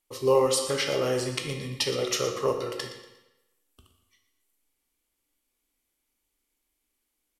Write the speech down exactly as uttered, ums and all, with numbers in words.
of law specializing in intellectual property.